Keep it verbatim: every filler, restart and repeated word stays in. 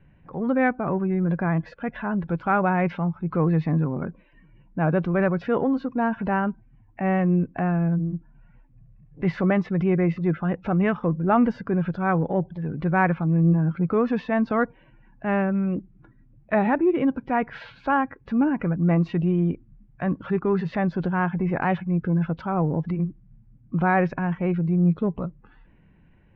onderwerp waarover jullie met elkaar in gesprek gaan, de betrouwbaarheid van glucosesensoren. Nou, dat, daar wordt veel onderzoek naar gedaan. En um, het is voor mensen met diabetes natuurlijk van, van heel groot belang dat ze kunnen vertrouwen op de, de waarde van hun uh, glucosesensor. Um, uh, hebben jullie in de praktijk vaak te maken met mensen die een glucosesensor dragen die ze eigenlijk niet kunnen vertrouwen of die waardes aangeven die niet kloppen?